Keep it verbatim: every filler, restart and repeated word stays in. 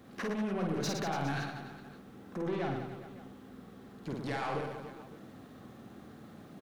พรุ่งนี้เป็นวันหยุดราชการนะรู้หรือยังหยุดยาวเลย